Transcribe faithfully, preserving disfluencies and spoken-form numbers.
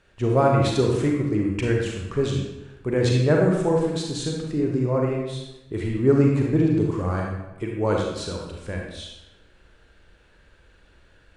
Giovanni still frequently returns from prison, but as he never forfeits the sympathy of the audience, if he really committed the crime, it was in self-defense.